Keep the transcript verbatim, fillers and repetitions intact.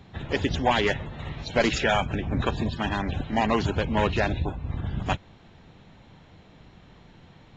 If it's wire, it's very sharp and it can cut into my hand. Mono's a bit more gentle.